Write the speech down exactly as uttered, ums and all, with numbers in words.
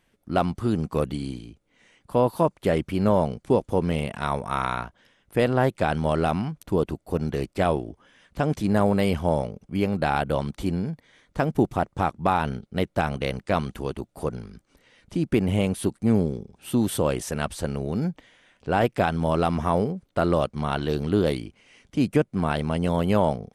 ลำพื้นก็ดีขอขอบใจพี่น้องพวกพ่อแม่อาวอาแฟนรายการหมอลำทั่วทุกคนเด้อเจ้าทั้งที่เนาในห้องเวียงดาดอมทินทั้งผู้ผัดภาคบ้านในต่างแดนกำทั่วทุกคนที่เป็นแหงสุขยู่สู้ซอยสนับสนุนรายการหมอลำเฮาตลอดมาเลิงเลื่อยที่จดหมายมายอย่อง